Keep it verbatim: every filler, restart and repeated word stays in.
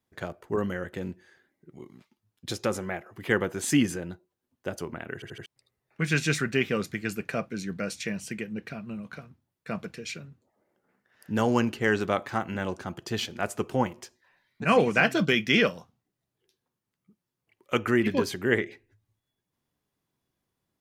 Cup. We're American. It just doesn't matter. We care about the season. That's what matters. Which is just ridiculous because the Cup is your best chance to get into continental com- competition. No one cares about continental competition. That's the point. No, that's a big deal. Agree People... to disagree.